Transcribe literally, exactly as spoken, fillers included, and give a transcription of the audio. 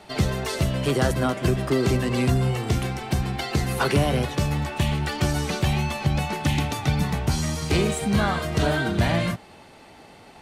He does not look good in the nude. Forget it. He's not the man.